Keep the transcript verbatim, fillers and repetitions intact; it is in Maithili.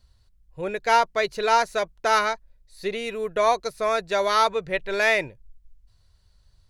हुनका पछिला सप्ताह श्री रुडॉक सँ जवाब भेटलनि।